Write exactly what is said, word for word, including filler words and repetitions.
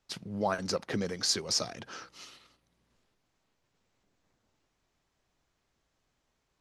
winds up committing suicide.